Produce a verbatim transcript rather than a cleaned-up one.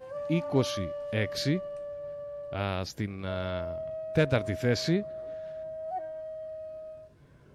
είκοσι έξι α, στην α, τέταρτη θέση.